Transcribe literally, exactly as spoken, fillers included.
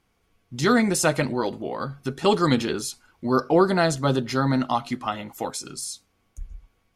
During the Second World War, the pilgrimages were organized by the German occupying forces.